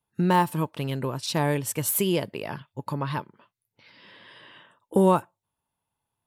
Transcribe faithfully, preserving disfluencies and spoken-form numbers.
Med förhoppningen då att Cheryl ska se det och komma hem. Och